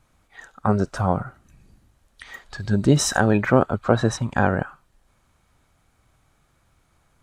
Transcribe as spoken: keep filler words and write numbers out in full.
on the tower. To do this, I will draw a processing area.